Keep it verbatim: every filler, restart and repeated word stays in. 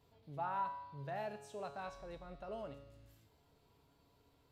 va verso la tasca dei pantaloni.